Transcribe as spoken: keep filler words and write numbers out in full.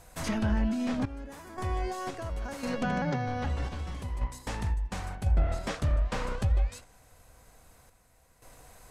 जवानी मोरायाको भइबा